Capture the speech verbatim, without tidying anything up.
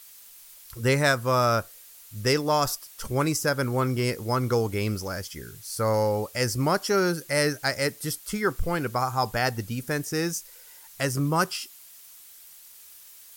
they have uh, they lost twenty-seven one game one goal games last year. So as much as as I just to your point about how bad the defense is, as much